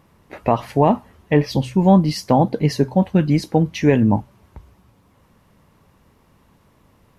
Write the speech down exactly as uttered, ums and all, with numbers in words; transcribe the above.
Parfois, elles sont souvent distantes et se contredisent ponctuellement.